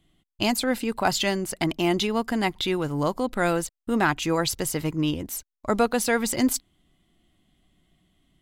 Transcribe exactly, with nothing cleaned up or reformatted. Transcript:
Answer a few questions, and Angie will connect you with local pros who match your specific needs. Or book a service instantly.